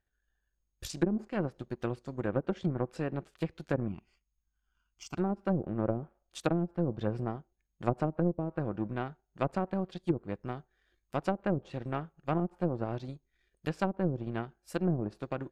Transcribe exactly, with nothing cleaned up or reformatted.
Příbramské zastupitelstvo bude v letošním roce jednat v těchto termínech: čtrnáctého února, čtrnáctého března, dvacátého pátého dubna, dvacátého třetího května, dvacátého června, dvanáctého září, desátého října, sedmého listopadu